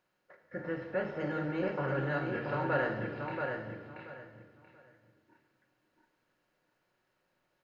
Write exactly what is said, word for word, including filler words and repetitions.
Cette espèce est nommée en l'honneur de Tambalanduq.